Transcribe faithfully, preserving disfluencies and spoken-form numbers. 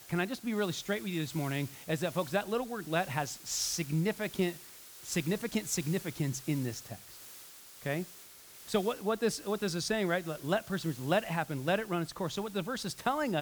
Can I just be really straight with you this morning? Is that, folks, that little word let has significant, significant significance in this text, okay? So what, what this what this is saying, right? Let, let persevere, let it happen, let it run its course. So what the verse is telling us